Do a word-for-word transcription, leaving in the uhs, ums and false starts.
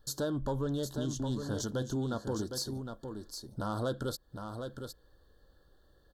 Stem povlně knižních hřbetů na polici. Náhle prostě, náhle prostě